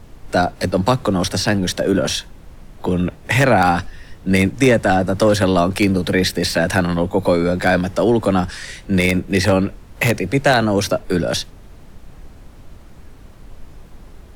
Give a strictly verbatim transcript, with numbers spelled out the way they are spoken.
että, että on pakko nousta sängystä ylös, kun herää, niin tietää, että toisella on kintut ristissä, että hän on ollut koko yön käymättä ulkona, niin, niin se on heti pitää nousta ylös.